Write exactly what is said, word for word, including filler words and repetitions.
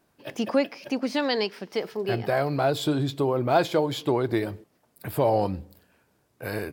De kunne, ikke, de kunne simpelthen ikke få det til at fungere. Jamen, der er jo en meget sød historie, en meget sjov historie der. For øh,